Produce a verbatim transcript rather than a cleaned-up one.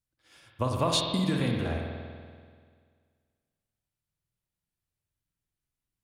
Wat was iedereen blij?